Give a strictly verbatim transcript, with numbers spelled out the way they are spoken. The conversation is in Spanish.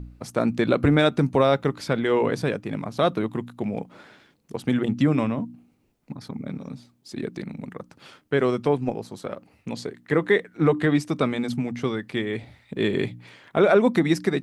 bastante. La primera temporada creo que salió, esa ya tiene más rato, yo creo que como dos mil veintiuno, ¿no? Más o menos. Sí, ya tiene un buen rato. Pero de todos modos, o sea, no sé. Creo que lo que he visto también es mucho de que... eh, al- algo que vi es que de